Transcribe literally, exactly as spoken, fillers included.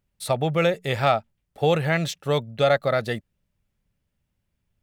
ସବୁବେଳେ ଏହା ଫୋର୍‌ହk ଷ୍ଟ୍ରୋକ୍ ଦ୍ୱାରା କରାଯାଇ ।